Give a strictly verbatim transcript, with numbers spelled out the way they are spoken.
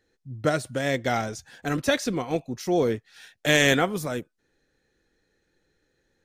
best bad guys. And I'm texting my Uncle Troy, and I was like,